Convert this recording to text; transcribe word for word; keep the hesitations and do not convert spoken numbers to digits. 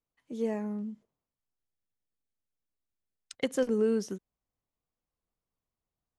Yeah. It's a lose.